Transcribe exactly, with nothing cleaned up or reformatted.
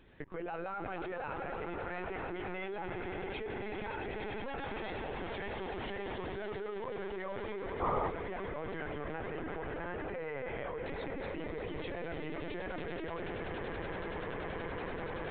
E quella lama gelata che mi prende qui nella sappiamo che oggi è una giornata importante, oggi si distingue chi c'era, chi non c'era, perché oggi